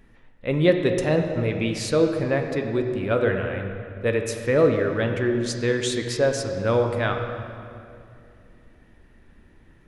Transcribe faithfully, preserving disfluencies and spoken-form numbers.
And yet the tenth may be so connected with the other nine that its failure renders their success of no account.